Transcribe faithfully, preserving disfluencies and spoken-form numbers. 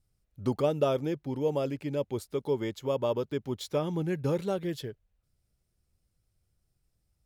દુકાનદારને પૂર્વ માલિકીના પુસ્તકો વેચવા બાબતે પૂછતાં મને ડર લાગે છે.